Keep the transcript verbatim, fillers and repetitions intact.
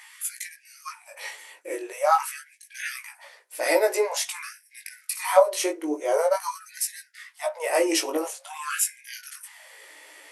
فاكر ان هو اللي يعرف يعمل كل حاجه. فهنا دي المشكله، انك تيجي تحاول تشده. يعني انا باجي اقول له مثلا يا ابني اي شغلانه في الدنيا احسن من